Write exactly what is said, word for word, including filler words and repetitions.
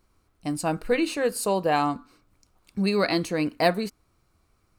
And so I'm pretty sure it's sold out. We were entering every